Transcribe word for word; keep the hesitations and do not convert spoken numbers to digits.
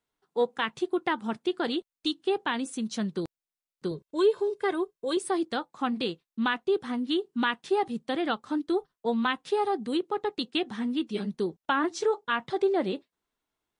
ଓ କାଠିକୁଟା ଭର୍ତ୍ତି କରି ଟିକେ ପାଣି ସିଞ୍ଚନ୍ତୁ। ଉଇ ହୁଙ୍କାରୁ ଉଇ ସହିତ ଖଣ୍ଡେ ମାଟି ଭାଙ୍ଗି ମାଠିଆ ଭିତରେ ରଖନ୍ତୁ ଓ ମାଠିଆର ଦୁଇ ପଟ ଟିକେ ଭାଙ୍ଗି ଦିଅନ୍ତୁ। ପାଞ୍ଚରୁ ଆଠ ଦିନରେ